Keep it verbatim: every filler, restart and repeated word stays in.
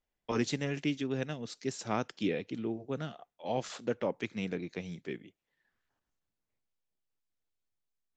Originality जो है ना उसके साथ किया है कि लोगों को ना ऑफ द टॉपिक नहीं लगे कहीं पे भी।